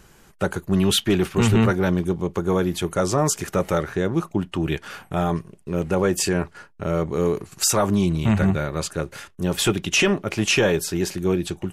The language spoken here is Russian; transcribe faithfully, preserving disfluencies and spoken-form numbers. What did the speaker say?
так как мы не успели в прошлой угу. программе поговорить о казанских татарах и об их культуре, давайте в сравнении угу. тогда рассказывать. Все-таки чем отличается, если говорить о культуре,